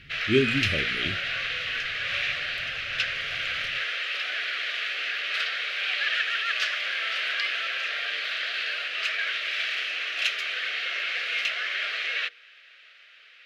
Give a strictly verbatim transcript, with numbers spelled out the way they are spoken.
Will you help me?